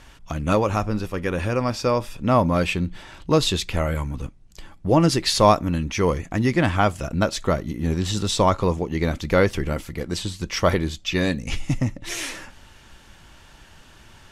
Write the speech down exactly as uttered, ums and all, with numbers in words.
I know what happens if I get ahead of myself. No emotion. Let's just carry on with it. One is excitement and joy, and you're going to have that, and that's great. You, you know, this is the cycle of what you're going to have to go through. Don't forget, this is the trader's journey.